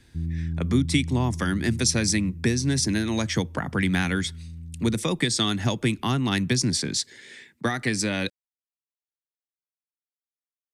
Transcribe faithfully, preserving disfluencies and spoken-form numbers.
a boutique law firm emphasizing business and intellectual property matters with a focus on helping online businesses. Brock is a